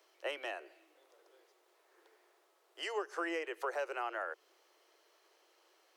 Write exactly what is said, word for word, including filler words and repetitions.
Amen. You were created for heaven on earth.